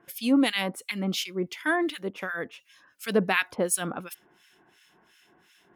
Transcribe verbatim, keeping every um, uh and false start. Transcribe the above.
a few minutes, and then she returned to the church for the baptism of a